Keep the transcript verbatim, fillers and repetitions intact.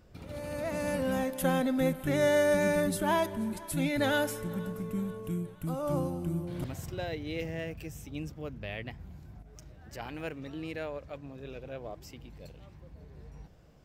Like trying to make things right between us. मसला ये है कि सीन्स बहुत बैड हैं, जानवर मिल नहीं रहा और अब मुझे लग रहा है वापसी की कर रहे हैं।